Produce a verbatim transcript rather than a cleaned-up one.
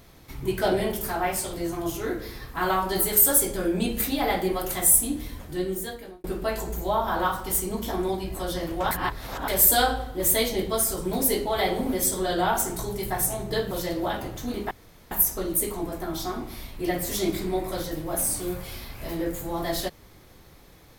des communes qui travaillent sur des enjeux. Alors, de dire ça, c'est un mépris à la démocratie, de nous dire qu'on ne peut pas être au pouvoir alors que c'est nous qui en avons des projets de loi. Après ça, le siège n'est pas sur nos épaules à nous, mais sur le leur, c'est de trouver des façons de projets de loi que tous les partis politiques ont voté en chambre. Et là-dessus, j'ai inclus mon projet de loi sur euh, le pouvoir d'achat.